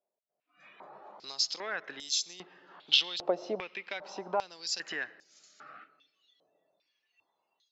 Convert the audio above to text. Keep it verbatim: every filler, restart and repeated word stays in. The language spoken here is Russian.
Настрой отличный. Джой, спасибо, ты как всегда на высоте.